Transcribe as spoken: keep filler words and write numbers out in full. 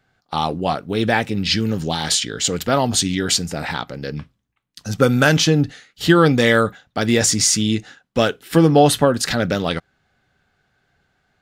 uh, what, way back in June of last year. So it's been almost a year since that happened. And it's been mentioned here and there by the S E C, but for the most part, it's kind of been like a